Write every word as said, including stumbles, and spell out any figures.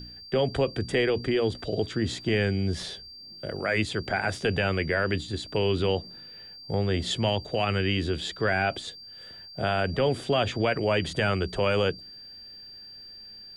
Don't put potato peels, poultry skins, uh, rice or pasta down the garbage disposal. Only small quantities of scraps. Uh, don't flush wet wipes down the toilet.